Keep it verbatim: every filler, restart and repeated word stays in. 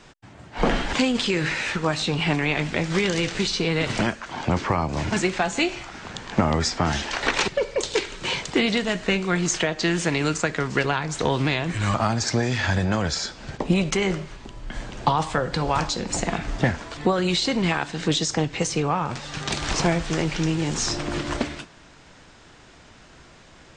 Thank you for watching Henry. I, I really appreciate it. Yeah, no problem. Was he fussy? No, it was fine. Did he do that thing where he stretches and he looks like a relaxed old man? You know, honestly, I didn't notice. You did offer to watch it, Sam. Yeah. Well, you shouldn't have if it was just going to piss you off. Sorry for the inconvenience.